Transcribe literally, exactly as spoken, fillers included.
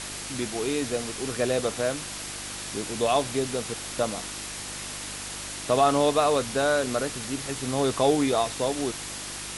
بيبقوا ايه زي ما بتقول غلابه، فاهم؟ بيبقوا ضعاف جدا في المجتمع. طبعا هو بقى وداه المراكز دي بحيث ان هو يقوي اعصابه